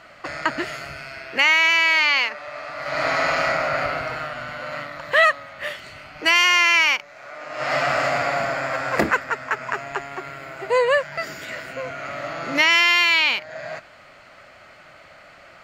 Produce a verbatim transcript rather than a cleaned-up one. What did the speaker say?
Nè. Nè. Nè.